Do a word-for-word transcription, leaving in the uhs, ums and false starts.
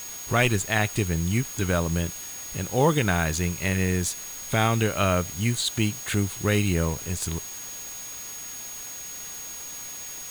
Wright is active in youth development and organizing and is founder of Youth Speak Truth Radio.